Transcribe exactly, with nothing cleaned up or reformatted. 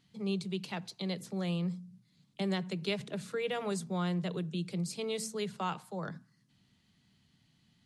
need to be kept in its lane, and that the gift of freedom was one that would be continuously fought for.